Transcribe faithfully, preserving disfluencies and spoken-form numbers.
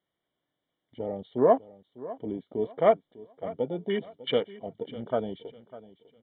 Jaran Surah, Police Coast Guard, Competitive Church of the Incarnation.